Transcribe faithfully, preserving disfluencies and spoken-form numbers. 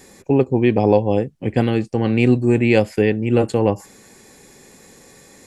করলে খুবই ভালো হয়। ওইখানে ওই যে তোমার নীলগিরি আছে, নীলাচল আছে।